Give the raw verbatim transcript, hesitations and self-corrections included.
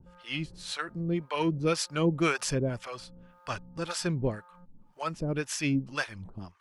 "He certainly bodes us no good," said Athos. "But let us embark. Once out at sea, let him come."